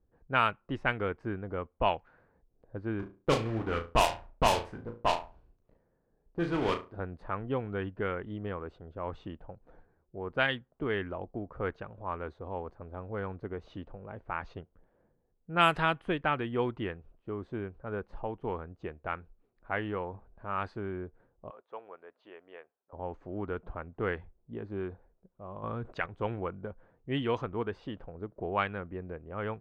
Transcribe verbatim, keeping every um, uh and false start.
那第三个字那个豹，它是动物的豹，豹子的豹。这是我很常用的一个 email 的行销系统。我在对老顾客讲话的时候，我常常会用这个系统来发信。那它最大的优点就是它的操作很简单，还有它是呃中文的界面，然后服务的团队也是呃讲中文的。因为有很多的系统是国外那边的，你要用